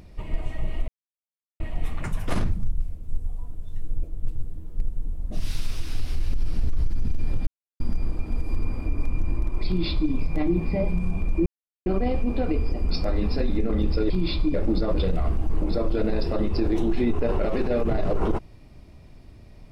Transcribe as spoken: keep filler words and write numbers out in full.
Příští stanice Nové Putovice. Stanice Jinonice příští je uzavřená. Uzavřené stanici využijte pravidelné auto.